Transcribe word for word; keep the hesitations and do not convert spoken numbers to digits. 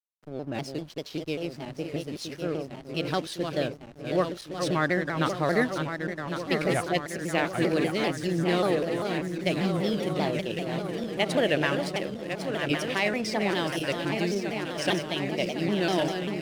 message that she gives because it's true. It helps with the work smarter, not harder, because that's exactly what it is. You know that you need to delegate. That's what it amounts to. It's hiring someone else that can do something that you know